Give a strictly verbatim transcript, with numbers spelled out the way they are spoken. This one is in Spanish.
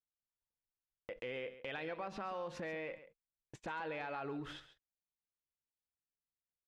Eh, el año pasado se sale a la luz